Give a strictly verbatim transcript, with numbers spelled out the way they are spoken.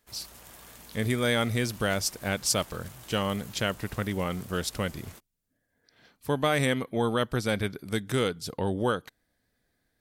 And he lay on his breast at supper. John chapter twenty-one, verse twenty. For by him were represented the goods or work